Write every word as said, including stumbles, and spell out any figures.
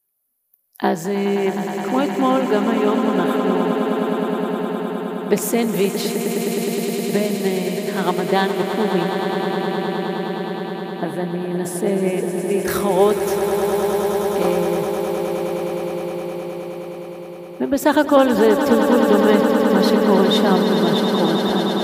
אז כמו אתמול, גם היום אנחנו בסנדוויץ' בין הרמדאן ופורים. אז אני אנסה להתחרות. ובסך הכל זה תרגול דומה מה שקורה שם ומה שקורה כאן.